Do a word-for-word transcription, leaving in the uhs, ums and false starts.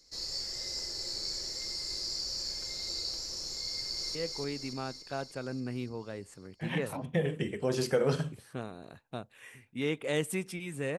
ये कोई दिमाग का चलन नहीं होगा इसमें, ठीक है। ठीक है, कोशिश करो। हाँ हाँ। ये एक ऐसी चीज है